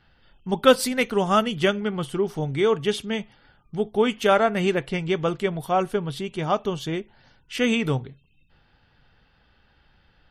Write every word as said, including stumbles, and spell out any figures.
مقدسین ایک روحانی جنگ میں مصروف ہوں گے اور جس میں وہ کوئی چارہ نہیں رکھیں گے بلکہ مخالف مسیح کے ہاتھوں سے شہید ہوں گے۔